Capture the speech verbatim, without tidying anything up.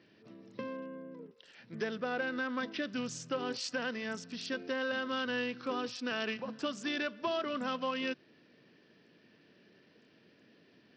دلبر نمک دوست داشتنی از پیش دل من ای کاش نری با تو زیر بارون هوای